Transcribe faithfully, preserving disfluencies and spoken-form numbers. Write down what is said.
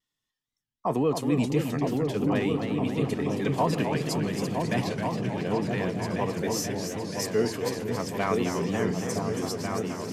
Oh, the world's really different to the way we think it is. In a positive way, it's always better. You know, a lot of this spiritual stuff has value and merit.